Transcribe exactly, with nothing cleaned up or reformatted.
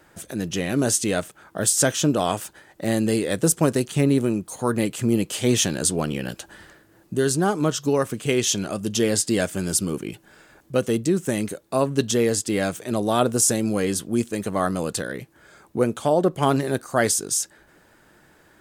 and the J M S D F are sectioned off, and they at this point they can't even coordinate communication as one unit. There's not much glorification of the J S D F in this movie, but they do think of the J S D F in a lot of the same ways we think of our military. When called upon in a crisis,